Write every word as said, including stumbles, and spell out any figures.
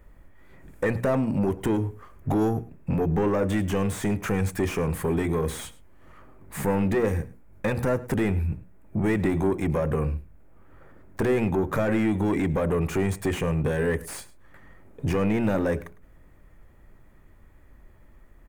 enta motor go Mobolaji Johnson train station for Lagos. From there, enter train wey dey go Ibadan. Train go carry you go Ibadan train station direct. Journey na like